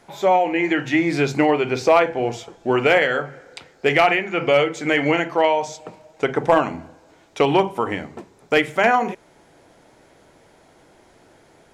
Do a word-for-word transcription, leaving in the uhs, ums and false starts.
saw neither Jesus nor the disciples were there, they got into the boats and they went across to Capernaum to look for him. They found him